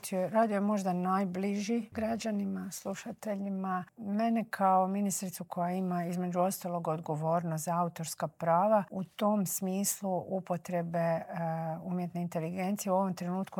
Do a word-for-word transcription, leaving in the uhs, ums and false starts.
Radio je možda najbliži građanima, slušateljima. Mene kao ministricu koja ima između ostalog odgovornost za autorska prava, u tom smislu upotrebe uh, umjetne inteligencije u ovom trenutku